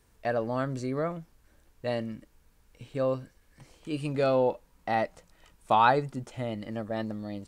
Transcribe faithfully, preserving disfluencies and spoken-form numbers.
at alarm zero, then he'll he can go at five to ten in a random range.